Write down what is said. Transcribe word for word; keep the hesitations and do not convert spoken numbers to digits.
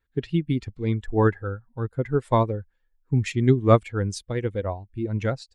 Could he be to blame toward her, or could her father, whom she knew loved her in spite of it all, be unjust?